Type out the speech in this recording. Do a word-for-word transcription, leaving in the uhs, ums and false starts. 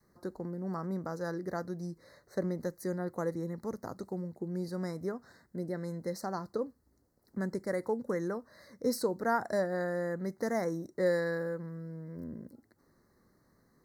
e con meno umami in base al grado di fermentazione al quale viene portato, comunque un miso medio, mediamente salato. Mantecherei con quello e sopra eh, metterei eh,